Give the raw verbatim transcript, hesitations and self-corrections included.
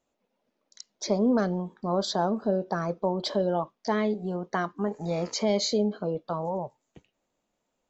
請問我想去大埔翠樂街要搭乜嘢車先去到